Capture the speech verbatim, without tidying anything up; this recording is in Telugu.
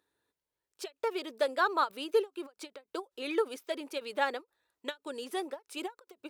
చట్టవిరుద్ధంగా మా వీధిలోకి వచ్చేటట్టు ఇళ్ళు విస్తరించే విధానం నాకు నిజంగా చిరాకు తెప్పిస్తుంది.